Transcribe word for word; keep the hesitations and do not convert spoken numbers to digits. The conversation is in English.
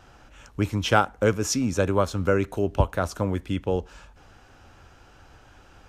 We can chat overseas. I do have some very cool podcasts coming with people